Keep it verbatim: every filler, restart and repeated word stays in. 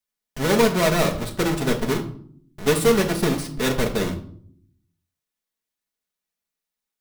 ఫ్లోమా ద్వారా విస్తరించినప్పుడు డెసోమెటసెల్స్ ఏర్పడతాయి.